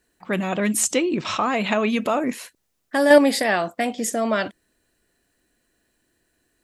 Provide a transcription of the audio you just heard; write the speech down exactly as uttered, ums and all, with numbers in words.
Renata and Steve, hi, how are you both? Hello, Michelle. Thank you so much.